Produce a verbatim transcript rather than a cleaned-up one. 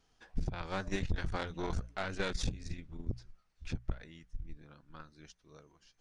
فقط یک نفر گفت عجب چیزی بود که بعید می دونم منظورش دلار باشه.